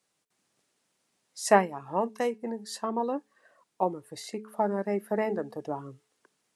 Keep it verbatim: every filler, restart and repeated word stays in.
Sy ha hantekeningen sammele om in fersyk foar in referindum te dwaan.